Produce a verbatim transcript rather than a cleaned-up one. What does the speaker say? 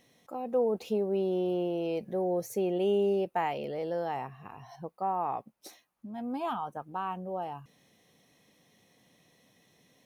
ก็ดูทีวี ดูซีรีส์ไปเรื่อย ๆ อะค่ะ แล้วก็ ไม่ ไม่อยากออกจากบ้านด้วยอะ